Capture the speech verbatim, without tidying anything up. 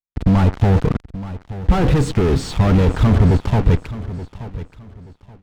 My father. Pirate history is hardly a comfortable topic.